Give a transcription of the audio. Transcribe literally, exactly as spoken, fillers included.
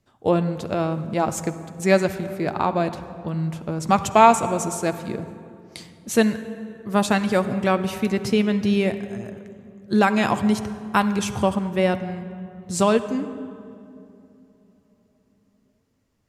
Und äh, ja, es gibt sehr, sehr viel, viel Arbeit und äh, es macht Spaß, aber es ist sehr viel. Es sind wahrscheinlich auch unglaublich viele Themen, die äh, lange auch nicht angesprochen werden sollten.